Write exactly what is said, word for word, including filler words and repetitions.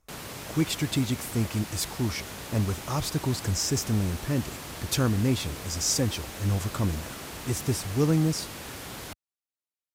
Quick strategic thinking is crucial, and with obstacles consistently impending, determination is essential in overcoming them. It's this willingness